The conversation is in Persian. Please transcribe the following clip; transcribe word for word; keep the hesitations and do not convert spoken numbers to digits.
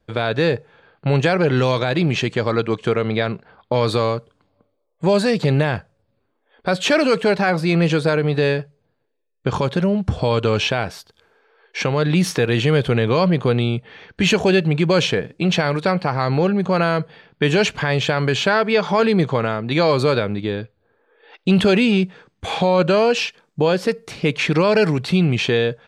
وعده منجر به لاغری میشه که حالا دکترها میگن آزاد؟ واضحه که نه. پس چرا دکتر تغذیه این اجازه رو میده؟ به خاطر اون پاداش است. شما لیست رژیمتو نگاه میکنی، پیش خودت میگی باشه این چند روزم تحمل میکنم، به جاش پنجشنبه شب یه حالی میکنم، دیگه آزادم دیگه. اینطوری پاداش باعث تکرار روتین میشه